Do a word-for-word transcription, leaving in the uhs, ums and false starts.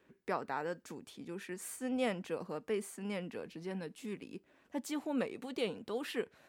表达的主题就是思念者和被思念者之间的距离，它几乎每一部电影都是